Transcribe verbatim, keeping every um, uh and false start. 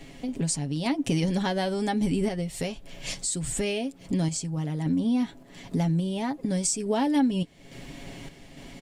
¿Lo sabían? Que Dios nos ha dado una medida de fe. Su fe no es igual a la mía. La mía no es igual a mi